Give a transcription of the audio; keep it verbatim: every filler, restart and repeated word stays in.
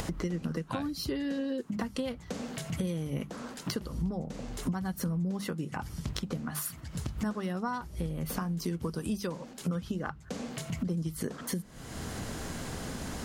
出てるので、今週だけ、はい、えー、ちょっともう真夏の猛暑日が来てます。名古屋は、えー、さんじゅうごど以上の日が連日つ